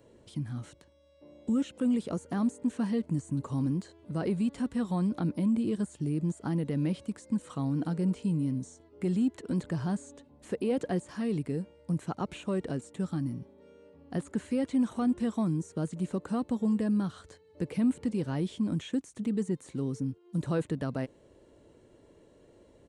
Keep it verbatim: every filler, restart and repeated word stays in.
Ursprünglich aus ärmsten Verhältnissen kommend, war Evita Perón am Ende ihres Lebens eine der mächtigsten Frauen Argentiniens, geliebt und gehasst, verehrt als Heilige und verabscheut als Tyrannin. Als Gefährtin Juan Peróns war sie die Verkörperung der Macht, bekämpfte die Reichen und schützte die Besitzlosen und häufte dabei